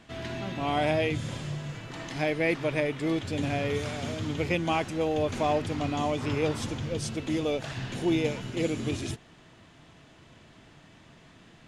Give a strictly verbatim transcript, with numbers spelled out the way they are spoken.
Maar hij, hij weet wat hij doet en hij, uh, in het begin maakte hij wel wat fouten, maar nu is hij heel sta- stabiele, goede Eredivisie.